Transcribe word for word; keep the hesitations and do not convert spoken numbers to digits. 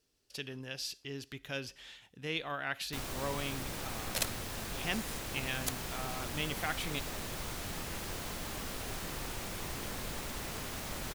in this is because they are actually growing uh, hemp and uh, manufacturing it